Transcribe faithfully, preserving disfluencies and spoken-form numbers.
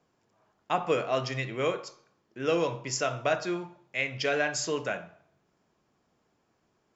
Upper Aljunied Road, Lorong Pisang Batu and Jalan Sultan.